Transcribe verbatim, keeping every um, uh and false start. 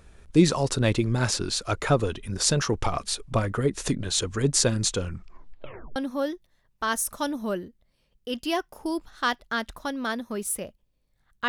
These alternating masses are covered in the central parts by a great thickness of red sandstone. হ'ল পাঁচখন হ'ল এতিয়া খুব সাত আঠখন মান হৈছে